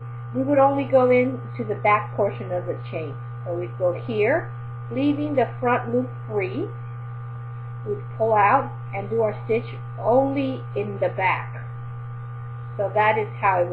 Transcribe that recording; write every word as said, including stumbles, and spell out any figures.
we would only go into the back portion of the chain. So we'd go here, leaving the front loop free. We'd pull out and do our stitch only in the back. So that is how it would